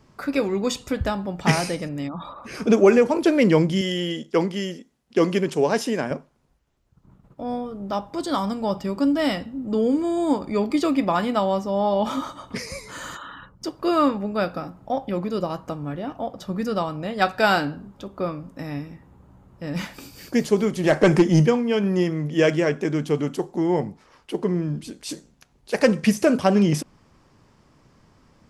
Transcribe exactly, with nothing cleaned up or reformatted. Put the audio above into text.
크게 울고 싶을 때 한번 봐야 되겠네요. 근데 원래 황정민 연기 연기 연기는 좋아하시나요? 어, 나쁘진 않은 것 같아요. 근데 너무 여기저기 많이 나와서 조금 뭔가 약간, 어, 여기도 나왔단 말이야? 어, 저기도 나왔네? 약간 조금, 예, 예. 그 저도 좀 약간 그 이병련님 이야기할 때도 저도 조금 조금 시- 시- 약간 비슷한 반응이 있어요.